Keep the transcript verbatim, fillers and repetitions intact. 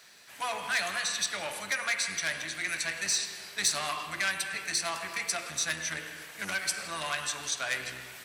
Well, hang on, let's just go off. We're going to make some changes. We're going to take this, this arc, we're going to pick this up. It picked up concentric. You'll notice that the lines all stayed.